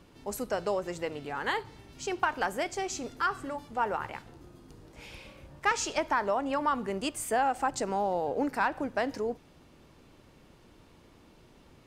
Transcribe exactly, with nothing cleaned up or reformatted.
o sută douăzeci de milioane, și împart la zece și îmi aflu valoarea. Ca și etalon, eu m-am gândit să facem o, un calcul pentru